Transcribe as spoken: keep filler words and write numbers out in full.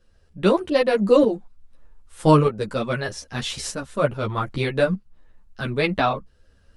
"Don't let her go," followed the governess as she suffered her martyrdom and went out